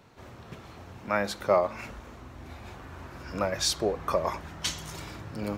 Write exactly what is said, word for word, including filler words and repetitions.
Nice car. Nice sport car. You know.